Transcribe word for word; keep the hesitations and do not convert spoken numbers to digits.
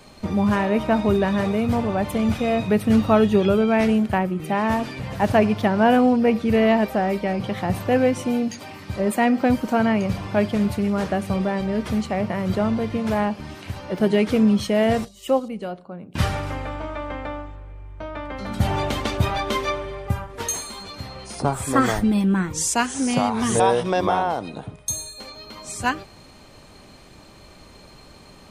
محرک و هل دهنده ما بابت اینکه بتونیم کارو جلو ببریم قوی‌تر، حتی اگه کمرمون بگیره، حتی اگر که خسته بشیم سعی می‌کنیم کوتاه نگیم. کاری که می‌تونیم از دستمون برمیاد تو این شرایط انجام بدیم و تا جایی که میشه شغل ایجاد کنیم. سهم من سهم من سهم من سهم